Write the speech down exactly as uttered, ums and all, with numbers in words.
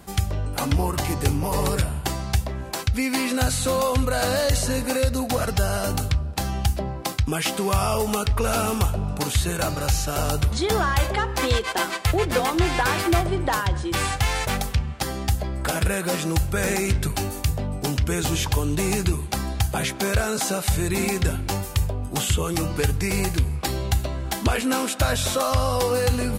Amor que demora, vives na sombra, é segredo guardado, mas tua alma clama por ser abraçado. Dilay Capeta, o dono das novidades. Carregas no peito um peso escondido, a esperança ferida, o sonho perdido. Mas não estás só, ele